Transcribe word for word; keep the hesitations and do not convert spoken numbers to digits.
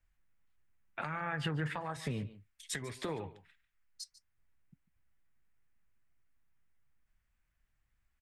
Ah, já ouvi falar assim. Você gostou?